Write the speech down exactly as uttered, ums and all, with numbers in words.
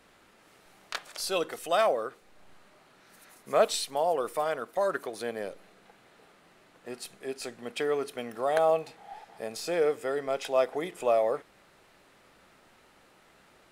silica flour, much smaller, finer particles in it. It's, it's a material that's been ground and sieved very much like wheat flour.